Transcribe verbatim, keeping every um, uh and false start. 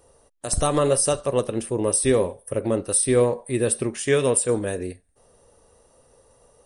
Està amenaçat per la transformació, fragmentació i destrucció del seu medi.